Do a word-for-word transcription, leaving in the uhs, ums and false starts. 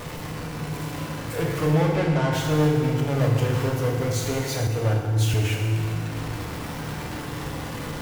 It promoted national and regional objectives of the state central administration.